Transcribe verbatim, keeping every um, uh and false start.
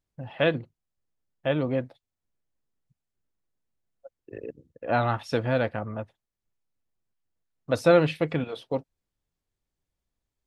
حلو. حلو جدا. انا هحسبها لك عامة، بس انا مش فاكر السكور.